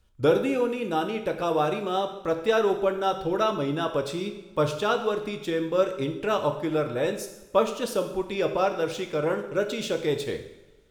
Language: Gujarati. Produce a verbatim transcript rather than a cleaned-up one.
દર્દીઓની નાની ટકાવારીમાં, પ્રત્યારોપણના થોડા મહિના પછી, પશ્ચાદવર્તી ચેમ્બર ઇન્ટ્રાઓક્યુલર લેન્સ પશ્ચસંપુટી અપારદર્શીકરણ રચી શકે છે.